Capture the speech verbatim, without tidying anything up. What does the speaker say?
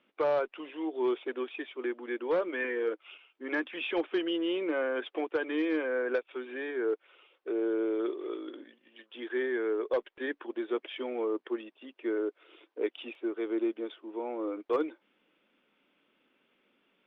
pas toujours euh, ces dossiers sur les bouts des doigts, mais euh, une intuition féminine, euh, spontanée, euh, la faisait, euh, euh, je dirais, euh, opter pour des options euh, politiques euh, qui se révélaient bien souvent euh, bonnes.